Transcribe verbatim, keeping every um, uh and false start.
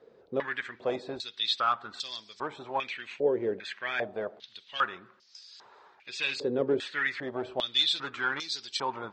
a number of different places that they stopped and so on. But verses one through four here describe their departing. It says in Numbers thirty-three, verse one, these are the journeys of the children of